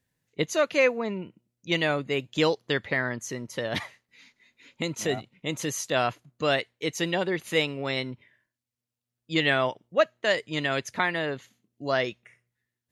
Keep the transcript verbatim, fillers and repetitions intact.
It's okay when, you know, they guilt their parents into into yeah. into stuff, but it's another thing when, you know, what the, you know, it's kind of like